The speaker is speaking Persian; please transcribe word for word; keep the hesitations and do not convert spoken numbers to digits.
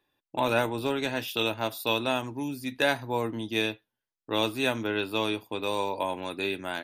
مادربزرگ هشتاد و هفت ساله‌ام روزی ده بار میگه راضیم به رضای خدا و آماده مرگ.